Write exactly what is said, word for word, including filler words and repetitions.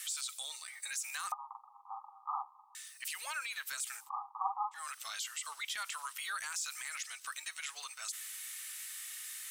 Services only and is not. If you want or need investment your own advisors, or reach out to Revere Asset Management for individual investment.